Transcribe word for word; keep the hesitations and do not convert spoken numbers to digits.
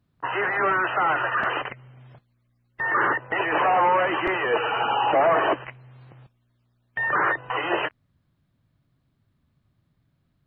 Give you an assignment. Engine five oh eight unit. Four.